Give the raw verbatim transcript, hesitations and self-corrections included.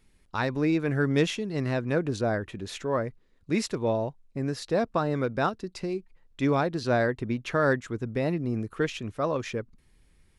I believe in her mission and have no desire to destroy. Least of all, in the step I am about to take, do I desire to be charged with abandoning the Christian fellowship.